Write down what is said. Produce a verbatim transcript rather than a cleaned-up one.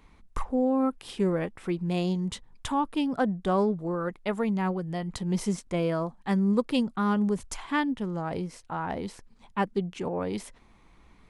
Poor curate remained, talking a dull word every now and then to Missus Dale, and looking on with tantalized eyes at the joys